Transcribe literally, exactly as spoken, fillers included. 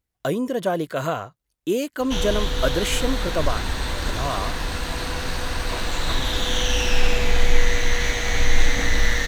ऐन्द्रजालिकः एकं जनम् अदृश्यं कृतवान् तदा।